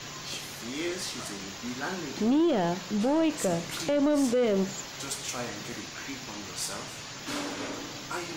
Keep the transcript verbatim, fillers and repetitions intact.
Yes, she's a big landlady. Mia, Boyka, Emam Dance. Just try and get a grip on yourself. And you